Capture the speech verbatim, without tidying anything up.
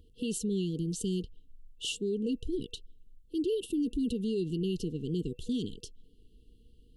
He smiled and said, "Shrewdly put. Indeed, from the point of view of the native of another planet."